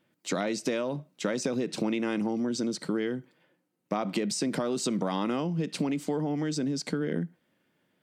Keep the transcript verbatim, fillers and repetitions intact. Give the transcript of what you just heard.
Drysdale. Drysdale hit twenty-nine homers in his career. Bob Gibson. Carlos Zambrano hit twenty-four homers in his career.